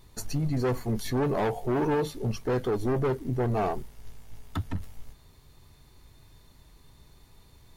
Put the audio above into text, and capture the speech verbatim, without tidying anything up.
Die Dynastie dieser Funktion auch Horus und später Sobek übernahm.